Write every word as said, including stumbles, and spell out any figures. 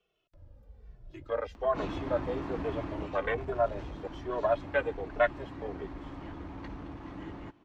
Li correspon així mateix el desenvolupament de la legislació bàsica de contractes públics.